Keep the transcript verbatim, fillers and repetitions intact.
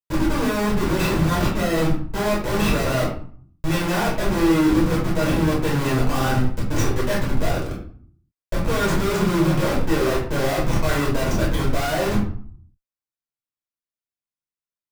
People in position hashtag pull-up or shut up may not agree with their professional opinion on specific exercises. Of course, those of you who don't feel like pull-ups are your best exercise.